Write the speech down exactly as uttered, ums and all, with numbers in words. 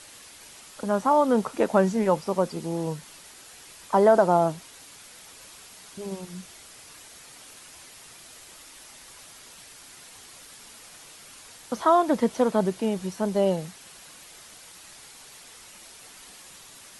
그냥 사원은 크게 관심이 없어가지고 가려다가 음, 사원들 대체로 다 느낌이 비슷한데